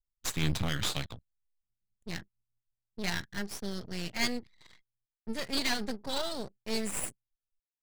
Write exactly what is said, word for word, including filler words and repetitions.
It's the entire cycle. Yeah. Yeah, absolutely. And, the, you know, the goal is